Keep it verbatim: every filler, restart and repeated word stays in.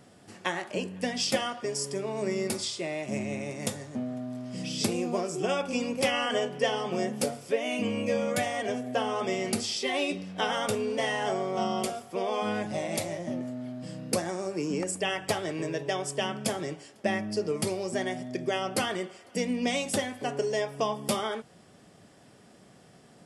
I ate the sharpest stool in the shed. She was looking kinda dumb with a finger and a thumb in the shape of a nail on her forehead. Well, the years start coming and they don't stop coming. Back to the rules and I hit the ground running. Didn't make sense not to live for fun.